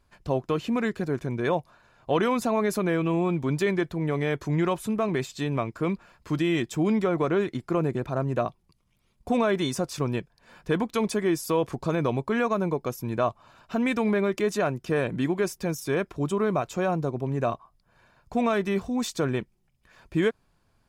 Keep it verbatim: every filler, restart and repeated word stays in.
더욱더 힘을 잃게 될 텐데요. 어려운 상황에서 내놓은 문재인 대통령의 북유럽 순방 메시지인 만큼 부디 좋은 결과를 이끌어내길 바랍니다. 콩 아이디 이사칠오님, 대북 정책에 있어 북한에 너무 끌려가는 것 같습니다. 한미동맹을 깨지 않게 미국의 스탠스에 보조를 맞춰야 한다고 봅니다. 콩 아이디 호우시절님, 비핵